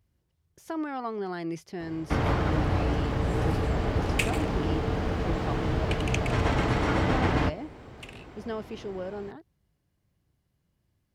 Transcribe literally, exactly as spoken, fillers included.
somewhere along the line this turns from a... There's no official word on that?